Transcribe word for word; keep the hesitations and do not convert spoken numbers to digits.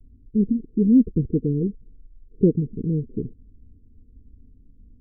"You think you like me today?" said Mister Nancy.